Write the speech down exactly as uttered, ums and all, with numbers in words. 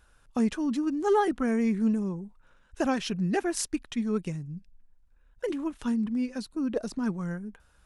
I told you in the library, you know, that I should never speak to you again, and you will find me as good as my word.